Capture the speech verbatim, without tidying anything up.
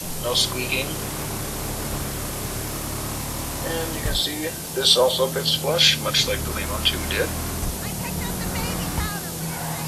No squeaking. And you can see this also fits flush, much like the Limo two did.